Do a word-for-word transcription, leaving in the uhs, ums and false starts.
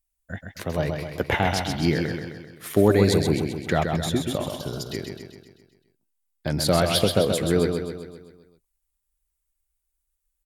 for like, like the past, past year, year, four days a week, week dropping soups off to this dude. And, and so, so I just thought that was really, really